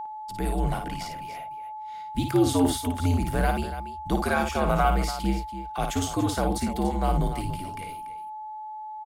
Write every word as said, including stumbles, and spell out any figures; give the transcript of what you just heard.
zbehol na prízemie. Vyklzol vstupnými dverami, dokráčal na námestie a čoskoro sa ocitol na Notting Hill Gate.